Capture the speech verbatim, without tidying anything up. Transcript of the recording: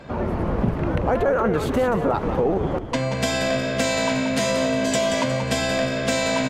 I don't understand Blackpool.